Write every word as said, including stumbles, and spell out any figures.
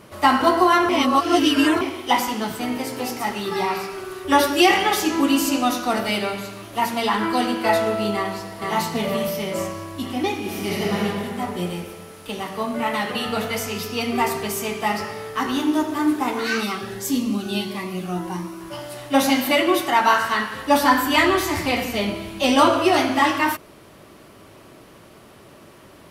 Tampoco han de modo divino las inocentes pescadillas, los tiernos y purísimos corderos, las melancólicas lubinas, las perdices. ¿Y qué me dices de Mariquita Pérez, que la compran abrigos de seiscientas pesetas, habiendo tanta niña sin muñeca ni ropa? Los enfermos trabajan, los ancianos ejercen, el opio en tal café